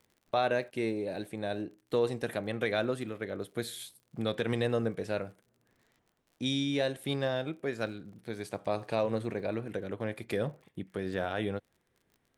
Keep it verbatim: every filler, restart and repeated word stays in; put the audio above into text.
para que al final todos intercambien regalos y los regalos pues no terminen donde empezaron. Y al final pues, al, pues destapa cada uno su regalo, el regalo con el que quedó y pues ya hay uno.